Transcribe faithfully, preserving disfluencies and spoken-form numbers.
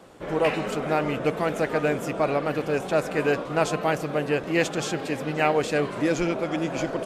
Pół roku przed nami do końca kadencji parlamentu to jest czas, kiedy nasze państwo będzie jeszcze szybciej zmieniało się. Wierzę, że te wyniki się